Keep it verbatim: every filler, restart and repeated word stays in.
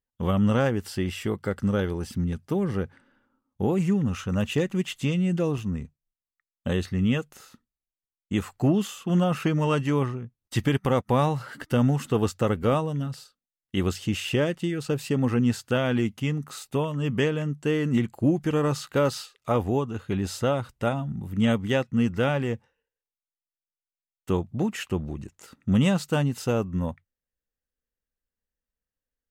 Вам нравится еще, как нравилось мне тоже. О, юноша, начать вы чтение должны. А если нет, и вкус у нашей молодежи теперь пропал к тому, что восторгало нас, и восхищать ее совсем уже не стали Кингстон и Беллентейн или Купера рассказ о водах и лесах там, в необъятной дали, то будь что будет, мне останется одно —